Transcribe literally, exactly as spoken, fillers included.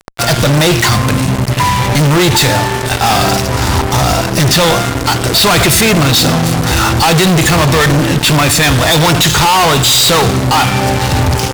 at the May Company in retail uh, uh, until uh, so I could feed myself. I didn't become a burden to my family. I went to college, so I,